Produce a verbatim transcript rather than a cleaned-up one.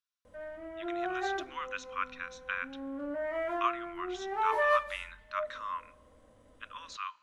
You can listen to more of this podcast at audiomorphs dot podbean dot com. And also,